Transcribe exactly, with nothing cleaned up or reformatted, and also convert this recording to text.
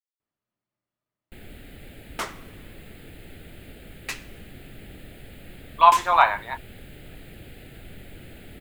รอบที่เท่าไหร่อันเนี้ย